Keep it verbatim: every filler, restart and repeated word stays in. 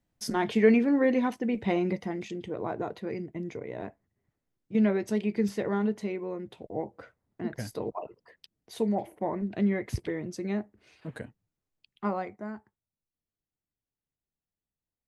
snacks. You don't even really have to be paying attention to it like that to en- enjoy it. You know, it's like you can sit around a table and talk, and okay. it's still like somewhat fun, and you're experiencing it. Okay. I like that.